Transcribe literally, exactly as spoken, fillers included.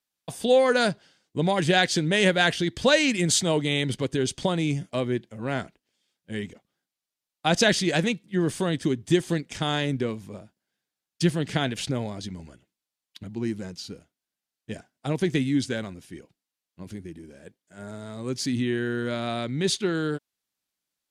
Florida, Lamar Jackson may have actually played in snow games, but there's plenty of it around. There you go. That's actually, I think you're referring to a different kind of, uh, different kind of snow, Ozzie Momentum. I believe that's, uh, yeah. I don't think they use that on the field. I don't think they do that. Uh, let's see here. Uh, Mister